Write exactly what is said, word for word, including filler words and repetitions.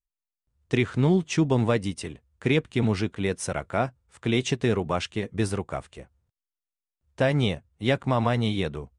Тряхнул чубом водитель, крепкий мужик лет сорока, в клетчатой рубашке без рукавки. Та не, я к мамане еду,